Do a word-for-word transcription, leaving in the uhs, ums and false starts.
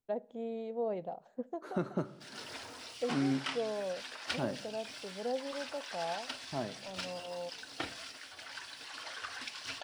ラッキーボーイだ。え、結うん、構、なはい、んかだってブラジルとか、はい。あの、